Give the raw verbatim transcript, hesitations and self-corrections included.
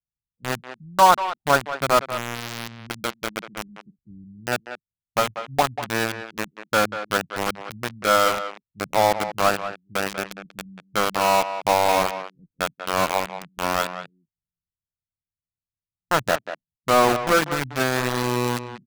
not quite set up yet, but once it is, it's uh, straightforward. Windows with all the devices labeled and turn off, pause, et cetera on the device. Okay, so we're going to do